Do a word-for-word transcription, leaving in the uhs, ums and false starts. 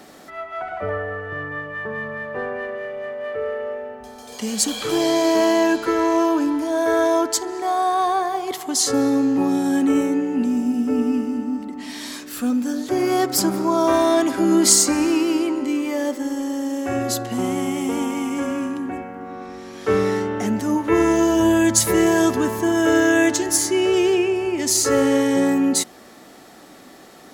There's a prayer going out tonight for someone in need, from the lips of one who's seen the other's pain, and the words filled with urgency ascend